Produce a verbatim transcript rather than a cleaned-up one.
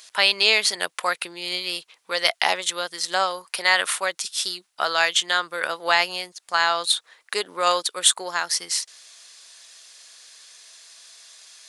Pioneers in a poor community where the average wealth is low cannot afford to keep a large number of wagons, plows, good roads, or schoolhouses.